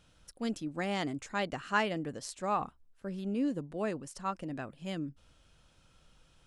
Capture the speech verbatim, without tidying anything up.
Squinty ran and tried to hide under the straw, for he knew the boy was talking about him.